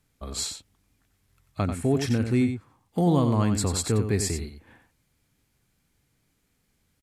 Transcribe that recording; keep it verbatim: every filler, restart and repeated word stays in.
Unfortunately, all our lines are still busy.